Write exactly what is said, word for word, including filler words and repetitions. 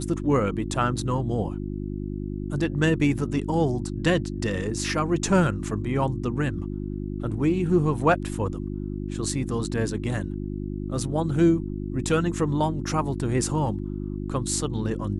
that were be times no more. And it may be that the old dead days shall return from beyond the rim, and we who have wept for them shall see those days again, as one who, returning from long travel to his home, comes suddenly on